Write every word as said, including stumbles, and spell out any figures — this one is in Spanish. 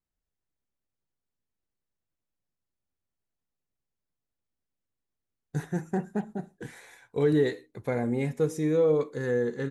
Oye, para mí esto ha sido eh, el